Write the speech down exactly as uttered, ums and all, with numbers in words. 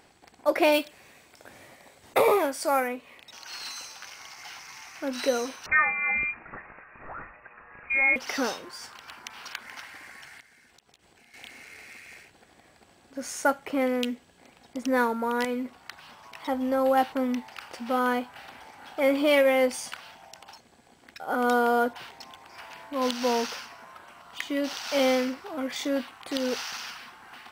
Okay. Sorry. Let's go. Here it comes. The sub cannon is now mine. Have no weapon to buy. And here is uh gold bolt. Shoot in or shoot to